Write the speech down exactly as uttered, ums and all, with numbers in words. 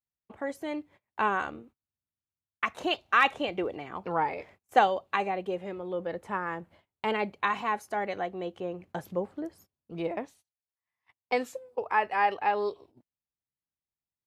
person, um, I can't, I can't do it now. Right. So I got to give him a little bit of time. And I, I have started like making us both lists. Yes. And so I, I, I